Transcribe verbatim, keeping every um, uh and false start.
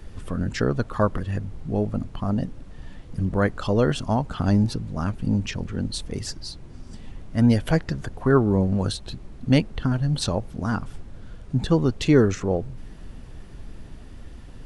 furniture, the carpet had woven upon it in bright colors all kinds of laughing children's faces. And the effect of the queer room was to make Todd himself laugh until the tears rolled